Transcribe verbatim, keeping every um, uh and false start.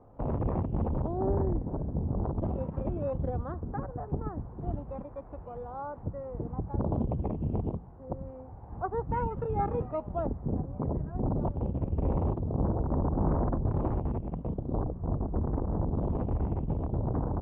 Uy, qué frío, pero más tarde más. Mira qué rico chocolate. Una taza. Sí. O sea, está un frío rico, pues.